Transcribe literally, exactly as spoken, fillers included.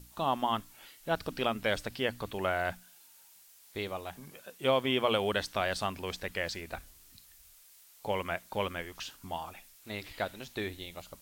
blokkaamaan. Jatkotilanteesta kiekko tulee viivalle. Joo, viivalle uudestaan ja Saint Louis tekee siitä kolme yksi maali. Niin, käytännössä tyhjiin, koska